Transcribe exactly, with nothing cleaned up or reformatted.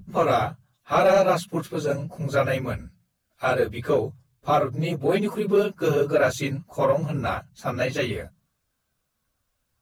हरा हारा राजपुतफोरजों खुंजानायमोन आरो बिखौ भारतनि बयनिख्रुइबो गोहो गोरासिन खरं होनना साननाय जायो।